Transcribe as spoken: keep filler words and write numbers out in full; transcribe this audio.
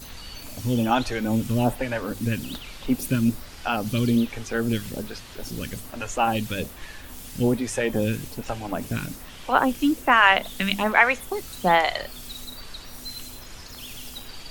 holding on to, and the, the last thing that, that keeps them uh, voting conservative, uh, just this is like a, an aside, but what would you say to, to someone like that? Well, I think that, I mean, I, I respect that